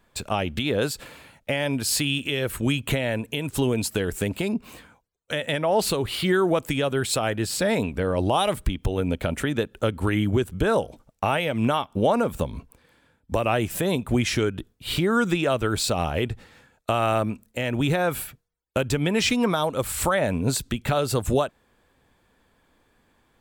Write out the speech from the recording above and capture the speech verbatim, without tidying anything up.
ideas and see if we can influence their thinking and also hear what the other side is saying. There are a lot of people in the country that agree with Bill. I am not one of them, but I think we should hear the other side. Um, and we have a diminishing amount of friends because of what